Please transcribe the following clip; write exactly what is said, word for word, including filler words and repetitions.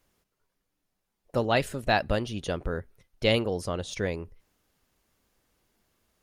The life of that bungee jumper dangles on a string.